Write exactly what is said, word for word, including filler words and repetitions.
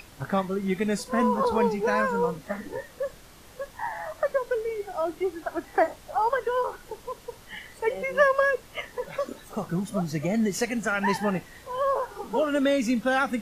I can't believe you're going to spend the twenty thousand oh, on that. I can't believe it. Oh, Jesus, that was fair. Oh, my God. Thank you so much. I've got goosebumps again. The second time this morning. What an amazing player. I think